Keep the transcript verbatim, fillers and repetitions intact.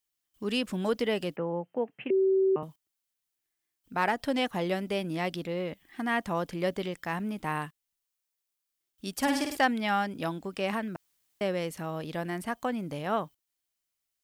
우리 부모들에게도 꼭 필요해요. 마라톤에 관련된 이야기를 하나 더 들려드릴까 합니다. 이천십삼 년 영국의 한 마라톤 대회에서 일어난 사건인데요.